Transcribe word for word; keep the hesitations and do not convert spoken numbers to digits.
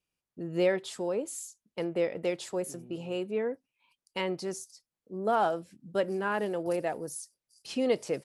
their choice and their, their choice of behavior, and just love, but not in a way that was punitive